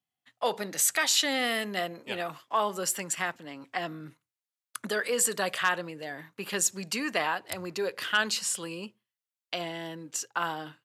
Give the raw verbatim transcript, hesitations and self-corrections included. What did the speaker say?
open discussion and, you yeah. know, all of those things happening. Um, there is a dichotomy there because we do that and we do it consciously and uh,